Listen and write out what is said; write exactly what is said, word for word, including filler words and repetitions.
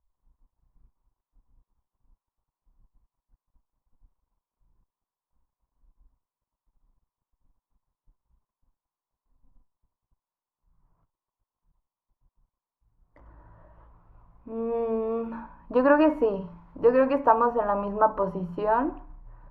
Mm, yo creo que sí. Yo creo que estamos en la misma posición.